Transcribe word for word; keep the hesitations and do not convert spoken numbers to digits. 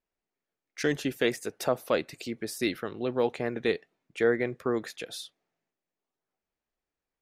Trinchi faced a tough fight to keep his seat from Liberal candidate Jurgen Proocius.